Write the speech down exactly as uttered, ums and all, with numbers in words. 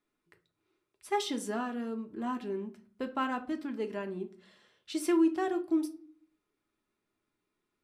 Se așezară la rând pe parapetul de granit și se uitară cum